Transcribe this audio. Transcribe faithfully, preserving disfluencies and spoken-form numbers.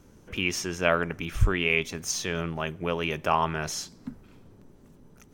pieces that are going to be free agents soon, like Willy Adames.